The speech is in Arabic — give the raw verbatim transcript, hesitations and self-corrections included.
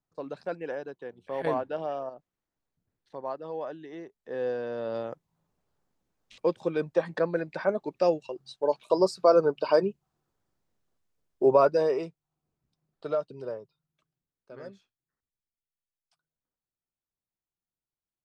حصل دخلني العياده تاني. حلو. فبعدها فبعدها هو قال لي ايه آه... ادخل الامتحان، كمل امتحانك وبتاع وخلص. فرحت خلصت فعلا امتحاني، وبعدها ايه طلعت من العياده. تمام. ماشي.